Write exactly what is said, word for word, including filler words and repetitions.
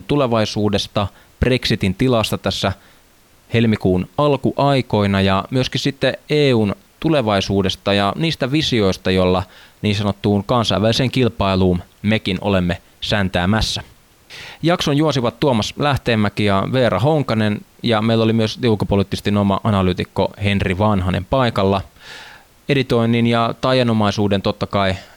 tulevaisuudesta, Brexitin tilasta tässä helmikuun alkuaikoina ja myöskin sitten E U:n tulevaisuudesta ja niistä visioista, jolla niin sanottuun kansainväliseen kilpailuun mekin olemme säntäämässä. Jakson juosivat Tuomas Lähteenmäki ja Veera Honkanen ja meillä oli myös Tiukkapoliittistin oma analyytikko Henri Vanhanen paikalla. Editoinnin ja taianomaisuuden totta kai